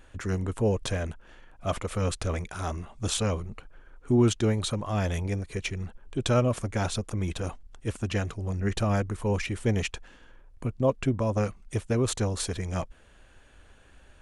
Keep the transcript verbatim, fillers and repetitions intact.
bedroom before ten, after first telling Anne, the servant, who was doing some ironing in the kitchen, to turn off the gas at the meter if the gentleman retired before she finished, but not to bother if they were still sitting up.